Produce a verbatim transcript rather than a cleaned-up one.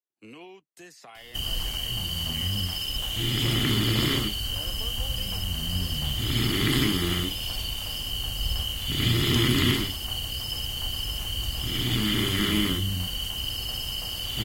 Nu designer jeg.